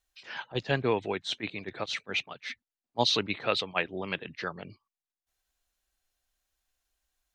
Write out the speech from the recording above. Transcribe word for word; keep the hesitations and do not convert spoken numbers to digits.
I tend to avoid speaking to customers much, mostly because of my limited German.